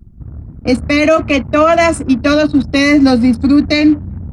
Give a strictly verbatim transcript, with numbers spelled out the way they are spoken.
Espero que todas y todos ustedes los disfruten